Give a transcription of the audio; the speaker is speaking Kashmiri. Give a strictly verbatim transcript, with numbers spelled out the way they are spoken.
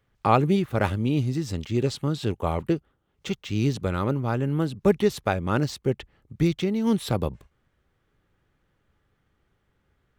عالمی فراہمی ہنٛزِ زنجیرس منٛز رکاوٹہٕ چھ چیز بناون والین منٛز بٔڑس پیمانس پیٹھ بے چینی ہنٛد سبب۔